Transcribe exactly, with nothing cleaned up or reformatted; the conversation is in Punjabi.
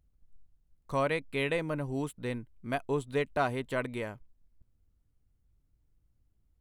ਖੌਰੇ ਕਿਹੜੇ ਮਨਹੂਸ ਦਿਨ ਮੈਂ ਉਸ ਦੇ ਢਾਹੇ ਚੜ੍ਹ ਗਿਆ.